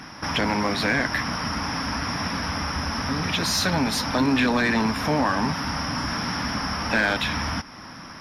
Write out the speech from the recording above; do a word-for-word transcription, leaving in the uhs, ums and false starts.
done in Mosaic. And we just sit in this undulating form that